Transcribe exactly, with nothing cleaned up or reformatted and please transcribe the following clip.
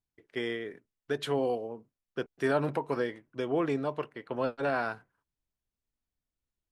que de hecho te tiraron un poco de, de bullying, ¿no? Porque como era